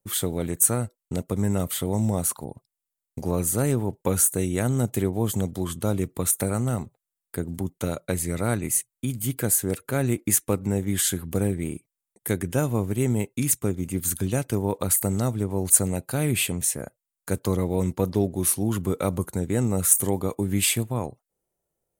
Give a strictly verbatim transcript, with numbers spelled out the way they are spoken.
лица, напоминавшего маску. Глаза его постоянно тревожно блуждали по сторонам, как будто озирались и дико сверкали из-под нависших бровей. Когда во время исповеди взгляд его останавливался на кающемся, которого он по долгу службы обыкновенно строго увещевал,